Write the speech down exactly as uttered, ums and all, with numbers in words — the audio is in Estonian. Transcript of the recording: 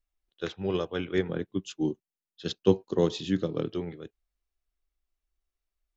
kuidas mullapall võimalikult suur, sest dokk rootsi sügavale tungivat.